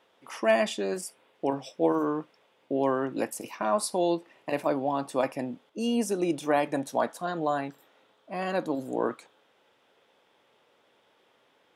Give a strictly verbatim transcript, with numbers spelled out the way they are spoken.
crashes or horror or let's say household, and if I want to I can easily drag them to my timeline and it will work